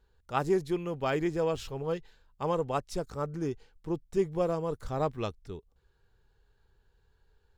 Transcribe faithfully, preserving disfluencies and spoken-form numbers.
কাজের জন্য বাইরে যাওয়ার সময় আমার বাচ্চা কাঁদলে প্রত্যেকবার আমার খারাপ লাগত।